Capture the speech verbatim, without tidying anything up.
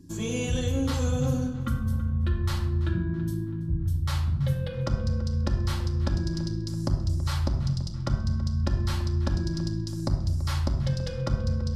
Feeling good.